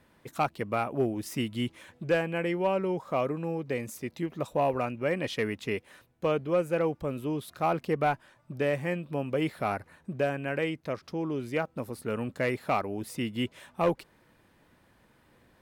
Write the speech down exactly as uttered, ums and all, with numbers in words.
قاکبه ووسیږي. د نړیوالو ښارونو د انسټیټیوټ لخوا وړاندوینه شوې چې په دوه زره پنځوس کال کې به د هند ممبئی ښار د نړۍ تر ټولو زیات نفوس لرونکی ښار ووسیږي او